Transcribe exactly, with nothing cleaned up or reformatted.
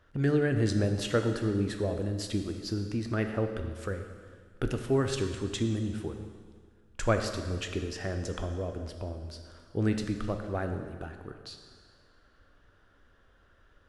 Miller and his men struggled to release Robin and Stubbley so that these might help in the fray, but the foresters were too many for them. Twice did Much get his hands upon Robin's bonds, only to be plucked violently backwards.